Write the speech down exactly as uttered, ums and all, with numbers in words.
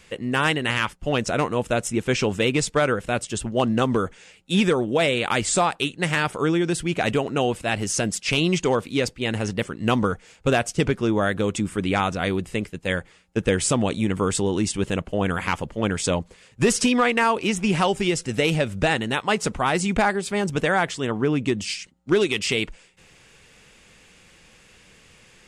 at nine and a half points. I don't know if that's the official Vegas spread or if that's just one number. Either way, I saw eight and a half earlier this week. I don't know if that has since changed or if E S P N has a different number, but that's typically where I go to for the odds. I would think that they're that they're somewhat universal, at least within a point or a half a point or so. This team right now is the healthiest they have been, and that might surprise you, Packers fans, but they're actually in a really good, sh- really good shape.